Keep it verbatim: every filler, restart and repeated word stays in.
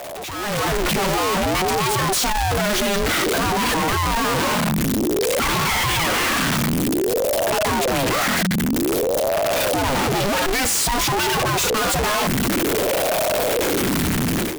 This social media